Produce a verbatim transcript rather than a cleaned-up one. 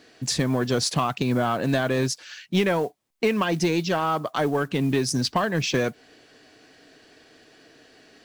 Tim were just talking about. And that is, you know, in my day job, I work in business partnership.